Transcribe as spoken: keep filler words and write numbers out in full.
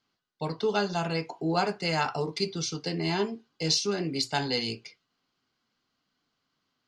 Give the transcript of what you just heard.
Portugaldarrek uhartea aurkitu zutenean ez zuen biztanlerik.